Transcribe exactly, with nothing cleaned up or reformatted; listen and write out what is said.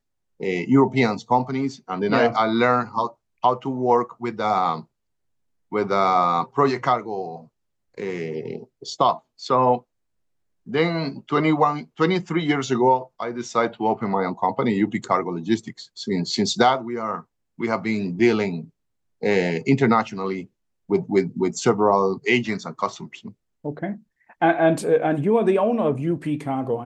uh, European companies, and then yeah. I, I learned how how to work with the with the project cargo uh, stuff. So then twenty-one, twenty-three years ago, I decided to open my own company, U P Cargo Logistics. Since since that, we are we have been dealing uh, internationally with with with several agents and customers. Okay. And uh, and you are the owner of U P Cargo.